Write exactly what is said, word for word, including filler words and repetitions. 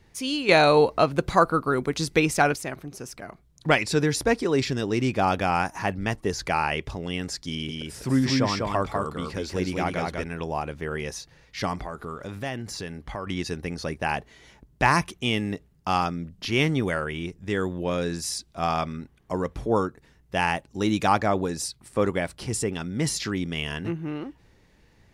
C E O of the Parker Group, which is based out of San Francisco. Right. So there's speculation that Lady Gaga had met this guy, Polanski, through, through Sean, Sean Parker, Parker because, because Lady, Lady Gaga's Gaga. been at a lot of various Sean Parker events and parties and things like that. Back in um, January, there was um, a report that Lady Gaga was photographed kissing a mystery man. Mm-hmm.